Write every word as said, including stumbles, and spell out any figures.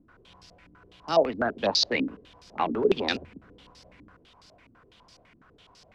How is that best seen? I'll do it again.